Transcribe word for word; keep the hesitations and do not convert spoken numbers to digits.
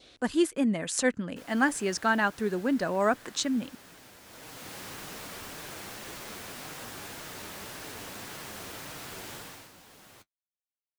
But he's in there, certainly, unless he has gone out through the window or up the chimney.